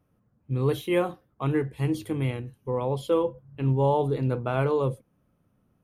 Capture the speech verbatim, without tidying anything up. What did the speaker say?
Militia, under Penn's command, were also involved in the Battle of